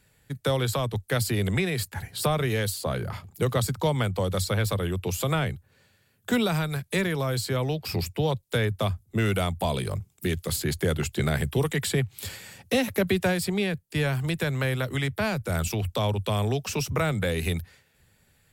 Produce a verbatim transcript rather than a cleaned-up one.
Sitten oli saatu käsiin ministeri Sari Essayah, joka sitten kommentoi tässä Hesarin jutussa näin. Kyllähän erilaisia luksustuotteita myydään paljon. Viittasi siis tietysti näihin turkiksi. Ehkä pitäisi miettiä, miten meillä ylipäätään suhtaudutaan luksusbrändeihin.